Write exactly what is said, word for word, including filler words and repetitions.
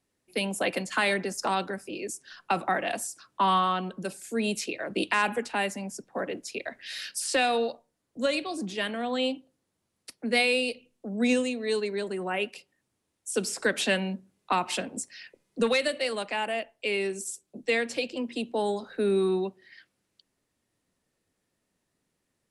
things like entire discographies of artists on the free tier, the advertising supported tier. So labels generally, they really, really, really like subscription options. The way that they look at it is they're taking people who